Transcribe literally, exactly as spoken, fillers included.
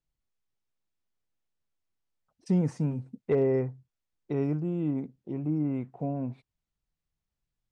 Sim, sim. É, ele, ele com